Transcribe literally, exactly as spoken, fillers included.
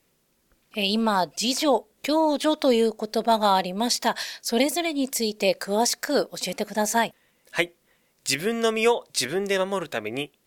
今、自助、共助という言葉がありました。それぞれについて詳しく教えてください。はい。自分の身を自分で守るために